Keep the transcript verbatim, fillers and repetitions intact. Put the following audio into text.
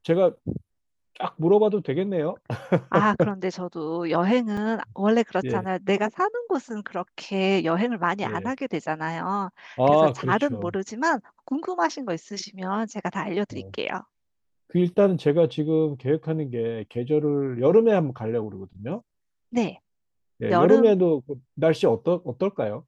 제가 쫙 물어봐도 되겠네요? 아, 그런데 저도 여행은 원래 예, 그렇잖아요. 내가 사는 곳은 그렇게 여행을 많이 안 예. 하게 되잖아요. 그래서 아, 잘은 그렇죠. 모르지만 궁금하신 거 있으시면 제가 다 어. 알려드릴게요. 그 일단은 제가 지금 계획하는 게 계절을 여름에 한번 가려고 그러거든요. 네, 예, 여름, 여름에도 그 날씨 어떠, 어떨까요?